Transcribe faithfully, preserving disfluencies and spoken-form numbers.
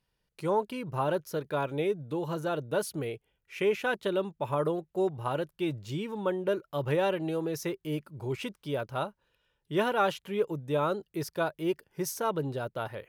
क्योंकि भारत सरकार ने दो हजार दस में शेषाचलम पहाड़ों को भारत के जीवमंडल अभयारण्यों में से एक घोषित किया था, यह राष्ट्रीय उद्यान इसका एक हिस्सा बन जाता है।